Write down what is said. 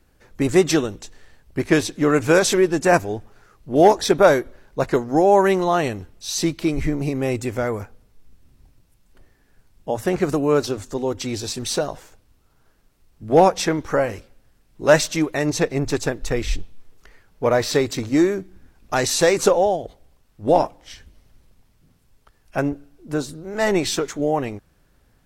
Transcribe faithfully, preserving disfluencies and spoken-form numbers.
Be vigilant, because your adversary the devil walks about like a roaring lion, seeking whom he may devour. Or think of the words of the Lord Jesus himself. Watch and pray, lest you enter into temptation. What I say to you, I say to all, watch. And there's many such warnings.